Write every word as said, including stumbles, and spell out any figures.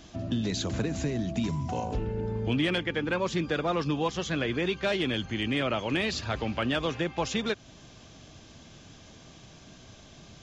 Les ofrece el tiempo. Un día en el que tendremos intervalos nubosos en la Ibérica y en el Pirineo aragonés, acompañados de posibles